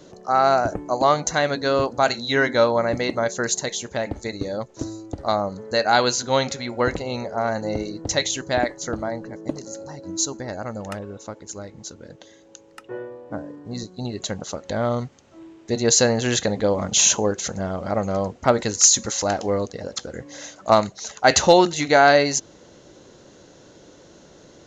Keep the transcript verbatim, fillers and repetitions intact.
uh, a long time ago, about a year ago, when I made my first texture pack video, um, that I was going to be working on a texture pack for Minecraft. And it's lagging so bad. I don't know why the fuck it's lagging so bad. Alright, music, you need to turn the fuck down. Video settings, we're just gonna go on short for now. I don't know, probably because it's super flat world. Yeah, that's better. Um, I told you guys